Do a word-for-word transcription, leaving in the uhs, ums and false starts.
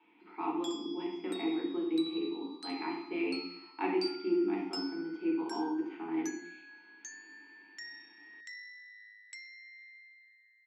problem whatsoever flipping tables. Like I say, I've excused myself from the table all the time.